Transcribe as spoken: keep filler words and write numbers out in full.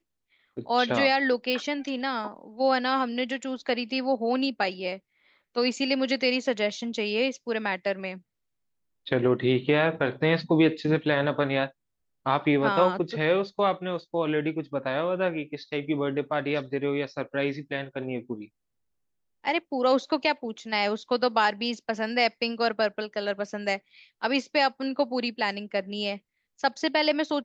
और अच्छा। जो यार लोकेशन थी ना, वो है ना, हमने जो चूज करी थी वो हो नहीं पाई है। तो इसीलिए मुझे तेरी सजेशन चाहिए इस पूरे मैटर में। चलो ठीक है यार, करते हैं इसको भी अच्छे से प्लान अपन यार। आप ये बताओ, हाँ कुछ तो है उसको, आपने उसको ऑलरेडी कुछ बताया हुआ था कि किस टाइप की बर्थडे पार्टी आप दे रहे हो, या सरप्राइज ही प्लान करनी है पूरी? अरे पूरा उसको क्या पूछना है, उसको तो बारबीज पसंद है, पिंक और पर्पल कलर पसंद है। अब इस पे अपन को पूरी प्लानिंग करनी है। सबसे पहले मैं सोच